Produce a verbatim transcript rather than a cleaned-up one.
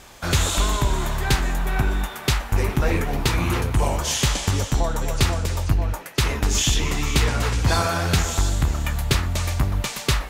They label me a boss. Be a part of it. In the city of nines.